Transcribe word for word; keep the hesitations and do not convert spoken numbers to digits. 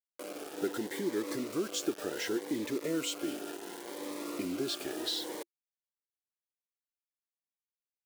The computer converts the pressure into airspeed. In this case,